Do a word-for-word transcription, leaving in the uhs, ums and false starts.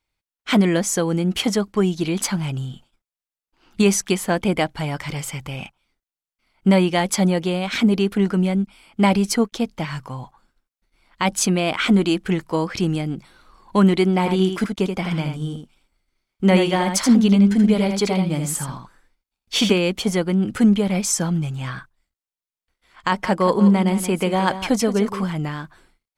하늘로서 오는 표적 보이기를 청하니 예수께서 대답하여 가라사대 너희가 저녁에 하늘이 붉으면 날이 좋겠다 하고 아침에 하늘이 붉고 흐리면 오늘은 날이 굳겠다 하나니 너희가 천기는 분별할 줄 알면서 시대의 표적은 분별할 수 없느냐. 악하고 음란한 세대가 표적을 구하나